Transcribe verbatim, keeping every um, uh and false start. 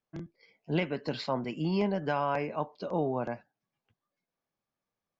Libbet er fan de iene dei op de oare.